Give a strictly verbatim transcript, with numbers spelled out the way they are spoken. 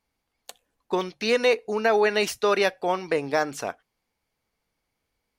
Contiene una buena historia con venganza.